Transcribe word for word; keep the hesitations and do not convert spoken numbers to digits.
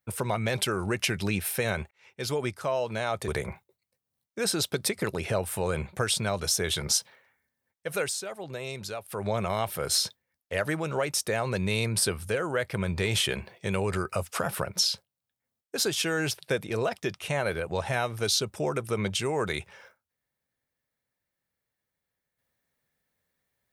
from my mentor, Richard Lee Finn, is what we call now tutoring. This is particularly helpful in personnel decisions. If there are several names up for one office, everyone writes down the names of their recommendation in order of preference. This assures that the elected candidate will have the support of the majority